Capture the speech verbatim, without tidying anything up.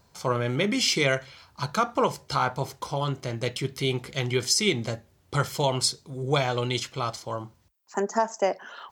platform, and maybe share a couple of type of content that you think and you've seen that performs well on each platform. Fantastic.